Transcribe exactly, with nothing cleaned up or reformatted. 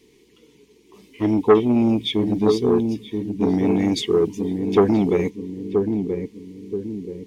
I'm going to the desert. The man answered, turning back, turning back, turning back.